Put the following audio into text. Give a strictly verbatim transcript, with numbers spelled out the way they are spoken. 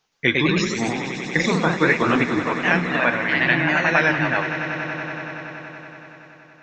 El turismo es un factor económico importante para Renania-Palatinado.